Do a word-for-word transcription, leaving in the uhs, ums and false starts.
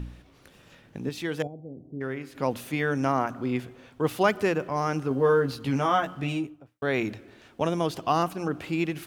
In this year's Advent series called Fear Not, we've reflected on the words, do not be afraid. One of the most often repeated